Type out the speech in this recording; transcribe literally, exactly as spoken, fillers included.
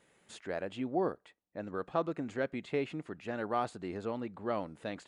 Strategy worked, and the Republicans' reputation for generosity has only grown thanks